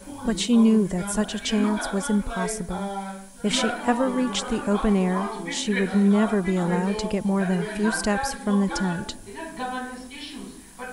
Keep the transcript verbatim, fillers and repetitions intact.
But she knew that such a chance was impossible. If she ever reached the open air, she would never be allowed to get more than a few steps from the tent.